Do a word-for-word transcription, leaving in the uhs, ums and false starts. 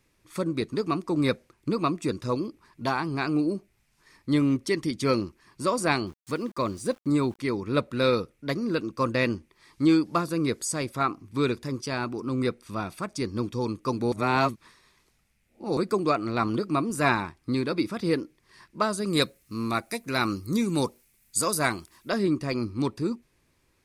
phân biệt nước mắm công nghiệp, nước mắm truyền thống đã ngã ngũ. Nhưng trên thị trường, rõ ràng vẫn còn rất nhiều kiểu lập lờ, đánh lận con đen, như ba doanh nghiệp sai phạm vừa được Thanh tra Bộ Nông nghiệp và Phát triển Nông thôn công bố và với công đoạn làm nước mắm giả như đã bị phát hiện. Ba doanh nghiệp mà cách làm như một, rõ ràng đã hình thành một thứ